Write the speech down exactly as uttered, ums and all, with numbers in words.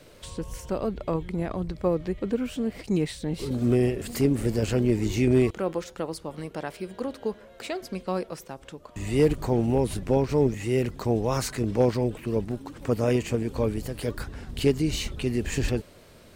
Czy to od ognia, od wody, od różnych nieszczęść. My w tym wydarzeniu widzimy proboszcz prawosławnej parafii w Gródku, ksiądz Mikołaj Ostapczuk. Wielką moc Bożą, wielką łaskę Bożą, którą Bóg podaje człowiekowi, tak jak kiedyś, kiedy przyszedł